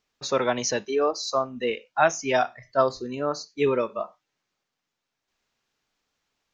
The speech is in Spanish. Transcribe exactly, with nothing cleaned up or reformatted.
Los organizativos son de Asia, Estados Unidos y Europa.